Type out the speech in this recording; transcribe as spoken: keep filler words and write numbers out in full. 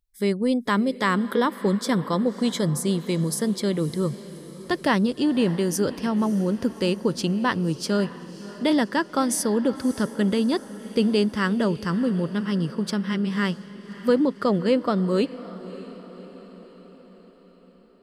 Về Win tám mươi tám Club vốn chẳng có một quy chuẩn gì về một sân chơi đổi thưởng. Tất cả những ưu điểm đều dựa theo mong muốn thực tế của chính bạn người chơi. Đây là các con số được thu thập gần đây nhất, tính đến tháng đầu tháng mười một năm hai nghìn không trăm hai mươi hai. Với một cổng game còn mới,